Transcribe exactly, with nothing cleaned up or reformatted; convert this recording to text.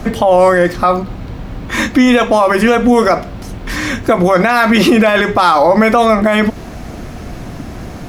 พอไงครับพี่จะพอไปช่วยพูดกับกับหัวหน้าพี่ได้หรือเปล่าไม่ต้องไง